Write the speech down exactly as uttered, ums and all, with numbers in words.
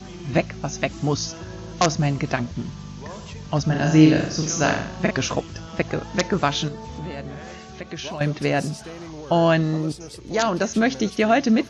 weg, was weg muss, aus meinen Gedanken, aus meiner Seele sozusagen weggeschrubbt, wegge weggewaschen werden, weggeschäumt werden. Und ja, und das möchte ich dir heute mitgeben.